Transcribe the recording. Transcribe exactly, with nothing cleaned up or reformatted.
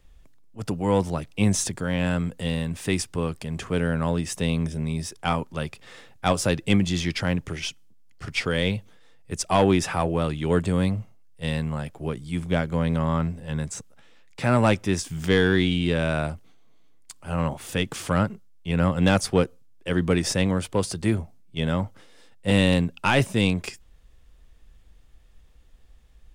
with the world like Instagram and Facebook and Twitter and all these things and these out like outside images you're trying to per- portray, it's always how well you're doing and like what you've got going on. And it's kind of like this very, uh, I don't know, fake front, you know, and that's what everybody's saying we're supposed to do, you know? And I think